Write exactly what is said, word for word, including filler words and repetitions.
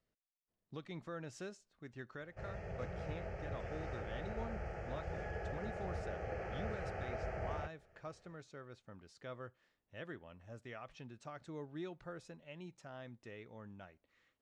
Looking for an assist with your credit card but can't get a hold of anyone? Luckily, twenty-four seven, U S-based live customer service from Discover, everyone has the option to talk to a real person anytime, day or night.